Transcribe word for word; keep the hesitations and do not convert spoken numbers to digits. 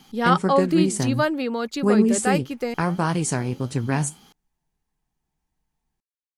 ह्या अवधी जीवन विमोची वैधताय कितें? Our bodies are able to rest